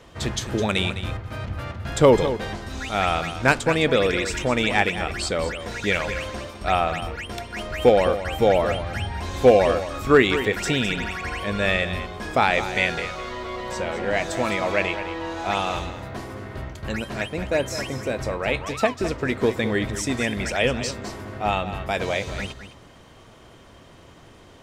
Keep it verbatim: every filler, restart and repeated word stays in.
to twenty total. Um, not twenty abilities, twenty adding up. So, you know, um, four, four, four, three, fifteen, and then five Band-Aid. So you're at twenty already. Um, and I think that's I think that's all right. Detect is a pretty cool thing where you can see the enemy's items. Um, by the way.